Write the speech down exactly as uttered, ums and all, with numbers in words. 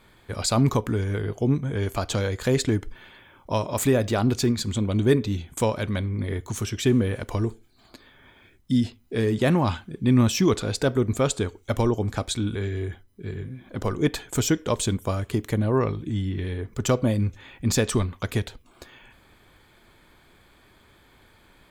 og sammenkoble rumfartøjer i kredsløb, og, og flere af de andre ting, som sådan var nødvendige for, at man øh, kunne få succes med Apollo. I øh, januar nitten syvogtres, der blev den første Apollo-rumkapsel, øh, øh, Apollo et, forsøgt opsendt fra Cape Canaveral i, øh, på toppen af en, en Saturn-raket.